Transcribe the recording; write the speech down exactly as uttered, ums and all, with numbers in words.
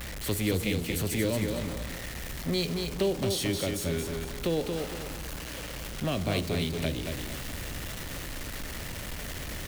卒業研究卒業論文にと、まあ、就活と、まあ、バイトに行ったり